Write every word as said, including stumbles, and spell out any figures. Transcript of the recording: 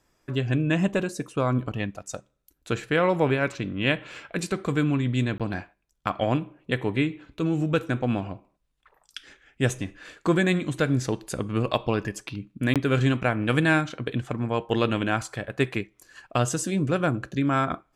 neheterosexuální orientace. Což Fialovo vyjádření je, ať to Kovimu líbí nebo ne. A on, jako gay, tomu vůbec nepomohl. Jasně, Kovy není ústavní soudce, aby byl apolitický. Není to veřejnoprávní novinář, aby informoval podle novinářské etiky. Ale se svým vlivem, který má